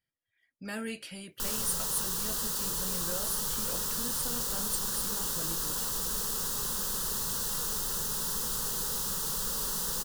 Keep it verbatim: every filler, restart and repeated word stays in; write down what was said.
Mary Kay Place absolvierte die University of Tulsa, dann zog sie nach Hollywood.